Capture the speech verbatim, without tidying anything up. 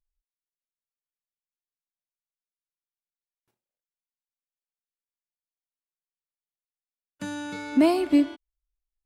Maybe